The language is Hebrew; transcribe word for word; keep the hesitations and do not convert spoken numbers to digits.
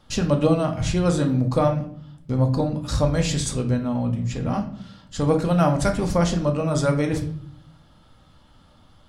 של מדונה, השיר הזה ממוקם במקום חמש עשרה בין האוהדים שלה. עכשיו הקרנה, מצאתי הופעה של מדונה, זה היה ב-אלף